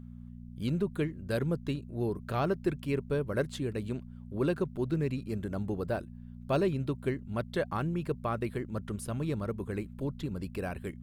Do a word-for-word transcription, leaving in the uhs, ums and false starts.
இந்துக்கள் தர்மத்தை ஓர் காலத்திற்கேற்ப வளர்ச்சியடையும் உலகப் பொதுநெறி என்று நம்புவதால், பல இந்துக்கள் மற்ற ஆன்மீகப் பாதைகள் மற்றும் சமய மரபுகளை போற்றி மதிக்கிறார்கள்.